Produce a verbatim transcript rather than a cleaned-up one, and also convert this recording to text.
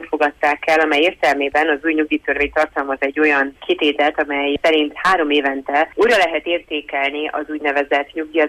fogadták el, amely értelmében az új nyugdíjtörvény tartalmaz egy olyan kitételt, amely szerint három évente újra lehet értékelni az úgynevezett nyugdíjat